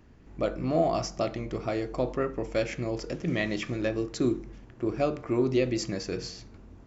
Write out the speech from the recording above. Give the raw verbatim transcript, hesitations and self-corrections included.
but more are starting to hire corporate professionals at the management level too to help grow their businesses